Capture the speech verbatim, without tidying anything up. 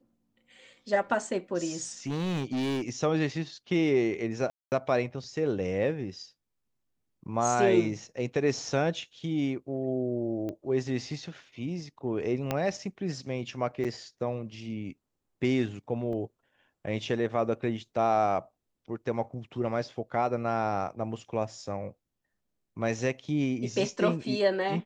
Já passei por isso. Sim, e, e são exercícios que eles aparentam ser leves, Sim. mas é interessante que o, o exercício físico, ele não é simplesmente uma questão de peso, como a gente é levado a acreditar por ter uma cultura mais focada na, na musculação. Mas é que existem. Hipertrofia, né?